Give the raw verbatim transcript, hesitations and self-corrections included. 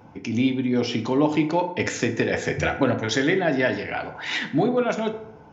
equilibrio psicológico, etcétera, etcétera. Bueno, pues Elena ya ha llegado. Muy buenas noches.